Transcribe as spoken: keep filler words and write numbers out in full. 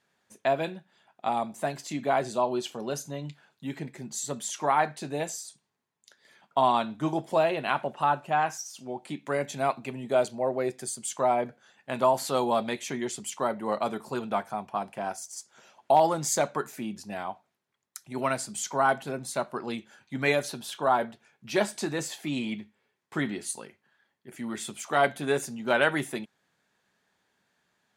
Evan. Um, thanks to you guys, as always, for listening. You can, can subscribe to this on Google Play and Apple Podcasts. We'll keep branching out and giving you guys more ways to subscribe. And also uh, make sure you're subscribed to our other Cleveland dot com podcasts, all in separate feeds now. You want to subscribe to them separately. You may have subscribed just to this feed previously. If you were subscribed to this and you got everything,